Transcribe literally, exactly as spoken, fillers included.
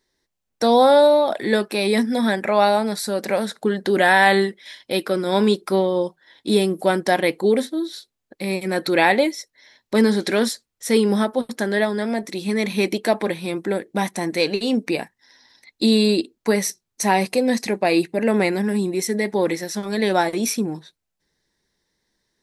Todo lo que ellos nos han robado a nosotros, cultural, económico y en cuanto a recursos eh, naturales, pues nosotros seguimos apostando a una matriz energética, por ejemplo, bastante limpia. Y pues sabes que en nuestro país, por lo menos, los índices de pobreza son elevadísimos.